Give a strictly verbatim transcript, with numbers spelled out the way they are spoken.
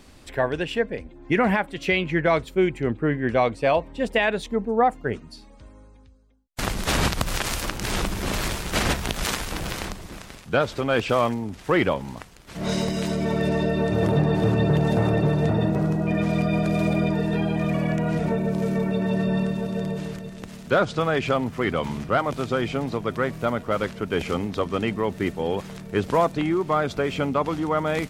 Cover the shipping. You don't have to change your dog's food to improve your dog's health. Just add a scoop of Rough Greens. Destination Freedom. Destination Freedom, dramatizations of the great democratic traditions of the Negro people, is brought to you by station W M A